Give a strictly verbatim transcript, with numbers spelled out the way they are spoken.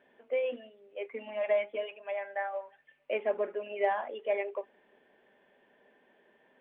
Y estoy muy agradecida de que me hayan dado esa oportunidad y que hayan